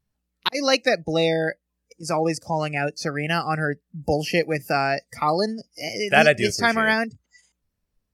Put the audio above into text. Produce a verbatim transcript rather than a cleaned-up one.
I like that Blair is always calling out Serena on her bullshit with uh, Colin. That I do This time around.